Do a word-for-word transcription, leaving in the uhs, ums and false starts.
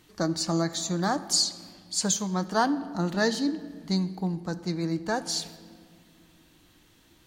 Tant seleccionats se sotmetran al règim d'incompatibilitats